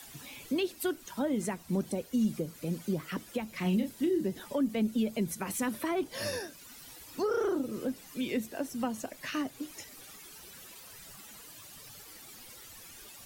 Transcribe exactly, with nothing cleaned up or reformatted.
Nicht so toll, sagt Mutter Igel, denn ihr habt ja keine Flügel. Und wenn ihr ins Wasser fallt, brrr, wie ist das Wasser kalt.